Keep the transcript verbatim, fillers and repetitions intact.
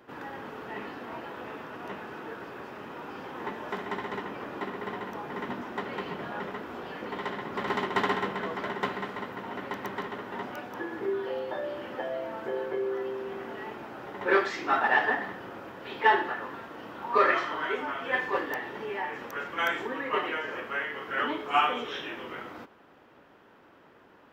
Próxima parada, Vicálvaro. Correspondencia con la línea nueve de metro.